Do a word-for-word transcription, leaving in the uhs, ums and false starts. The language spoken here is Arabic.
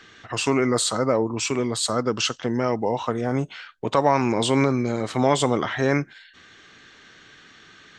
الحصول إلى السعادة أو الوصول إلى السعادة بشكل ما أو بآخر يعني. وطبعا أظن إن في معظم الأحيان